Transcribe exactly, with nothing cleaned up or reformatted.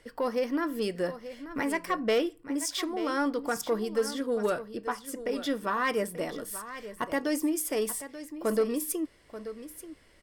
correr na vida, correr na mas vida. acabei mas me estimulando acabei com, me as corridas de rua, corridas e participei de, rua, de várias participei delas, de várias até, delas. dois mil e seis, até dois mil e seis, quando eu me senti...